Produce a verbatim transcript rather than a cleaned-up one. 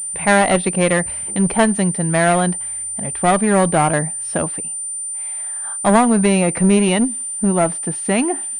paraeducator in Kensington, Maryland, and a twelve-year-old daughter, Sophie. Along with being a comedian who loves to sing,